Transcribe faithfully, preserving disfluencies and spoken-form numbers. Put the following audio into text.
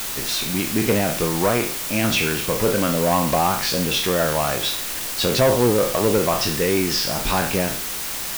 It's, we, we can have the right answers, but put them in the wrong box and destroy our lives. So tell us a little bit, a little bit about today's uh, podcast.